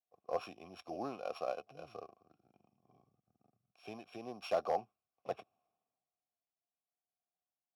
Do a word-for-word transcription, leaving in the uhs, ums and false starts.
også inde i skolen, altså at altså, finde, finde en jargon. Man kan